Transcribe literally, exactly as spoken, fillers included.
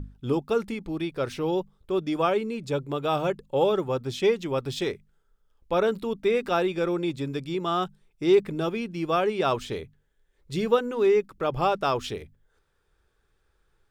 લોકલથી પૂરી કરશો તો દિવાળીની ઝગમગાહટ ઓર વધશે જ વધશે, પરંતુ તે કારીગરોની જિંદગીમાં એક નવી દિવાળી આવશે, જીવનનું એક પ્રભાત આવશે.